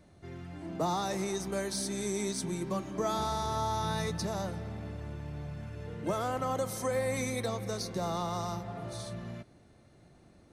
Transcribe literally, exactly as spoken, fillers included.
By his mercies we burn brighter. We're not afraid of the darkness.